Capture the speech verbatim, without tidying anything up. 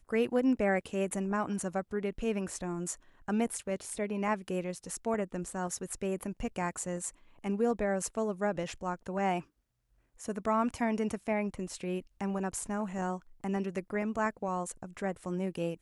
great wooden barricades and mountains of uprooted paving stones, amidst which sturdy navigators disported themselves with spades and pickaxes, and wheelbarrows full of rubbish blocked the way. So the brougham turned into Farrington Street and went up Snow Hill and under the grim black walls of dreadful Newgate.